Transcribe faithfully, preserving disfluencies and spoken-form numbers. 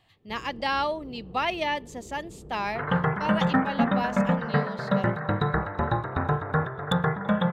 Naa daw ni bayad sa Sunstar para ipalabas ang news karon.